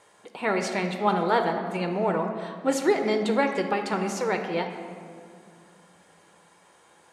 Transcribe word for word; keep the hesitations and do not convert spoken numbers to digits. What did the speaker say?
Harry Strange one eleven, The Immortal, was written and directed by Tony Serecchia.